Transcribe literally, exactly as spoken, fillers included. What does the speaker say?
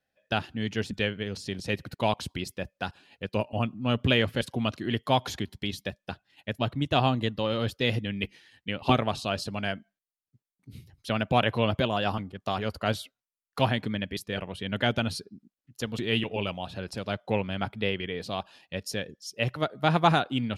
New Jersey Devilsilla seitsemänkymmentäkaksi pistettä, että on noin playoffeista kummatkin yli kaksikymmentä pistettä, että vaikka mitä hankintoja olisi tehnyt, niin, niin harvassa olisi semmoinen, semmoinen pari-kolme pelaajahankintaa, jotka olisi kaksikymmentä pisteen arvoisia. No käytännössä semmoisia ei ole olemassa, että se jotain kolmea McDavidia saa, että se ehkä vähän, vähän inno,